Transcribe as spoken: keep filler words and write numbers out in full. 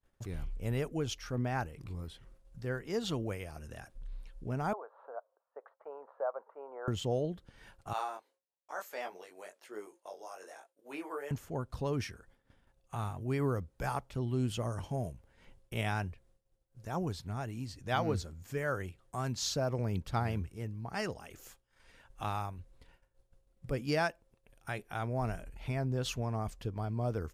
Yeah. And it was traumatic. It was. There is a way out of that. When I was sixteen, seventeen years old, uh, our family went through a lot of that. We were in foreclosure. Uh, we were about to lose our home. And that was not easy. That mm. was a very unsettling time in my life. Um, but yet, I, I want to hand this one off to my mother